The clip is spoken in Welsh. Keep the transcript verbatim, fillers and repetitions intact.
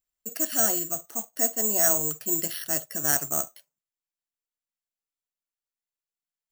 Sicrhau fod popeth yn iawn cyn dechrau'r cyfarfod.